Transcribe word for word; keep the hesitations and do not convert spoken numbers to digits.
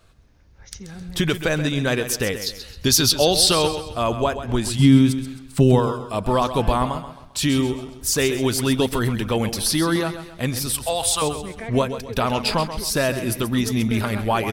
to defend the United States. This is also uh, what was used for uh, Barack Obama to say it was legal for him to go into Syria, and this is also what Donald Trump said is the reasoning behind why